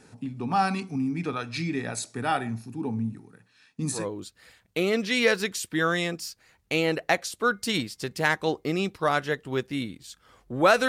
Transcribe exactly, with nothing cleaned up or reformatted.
Il domani, un invito ad agire e a sperare in un futuro migliore. In se- Angie has experience and expertise to tackle any project with ease. Whether